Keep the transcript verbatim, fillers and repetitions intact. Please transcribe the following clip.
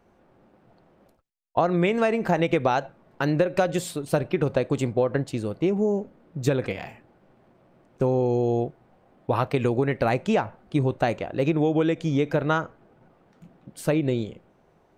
और main wiring खाने के बाद अंदर का जो सर्किट होता है, कुछ इंपॉर्टेंट चीज़ होती है, वो जल गया है। तो वहाँ के लोगों ने ट्राई किया कि होता है क्या, लेकिन वो बोले कि ये करना सही नहीं है,